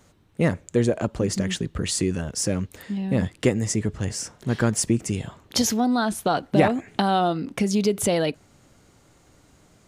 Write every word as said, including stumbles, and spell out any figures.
yeah, there's a, a place mm-hmm. to actually pursue that. So yeah. yeah, get in the secret place. Let God speak to you. Just one last thought though. Yeah. Um, cause you did say like,